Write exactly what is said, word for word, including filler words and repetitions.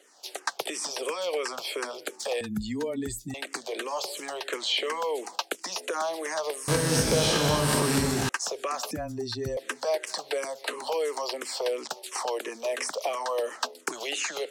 This is Roy Rosenfeld, and you are listening to the Lost Miracles Show. This time we have a very special one for you. Sébastien Léger, back to back, Roy Rosenfeld for the next hour. We wish you a